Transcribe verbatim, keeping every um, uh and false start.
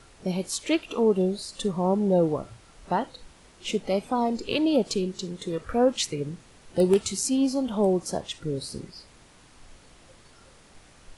They had strict orders to harm no one, but, should they find any attempting to approach them, they were to seize and hold such persons.